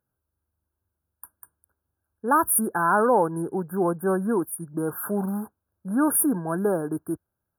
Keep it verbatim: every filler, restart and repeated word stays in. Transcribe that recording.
Láti àárọ̀ ni ojú ọjọ́ yóò ti gbẹ fúrú, yóò sì mọ́lẹ̀ rekete.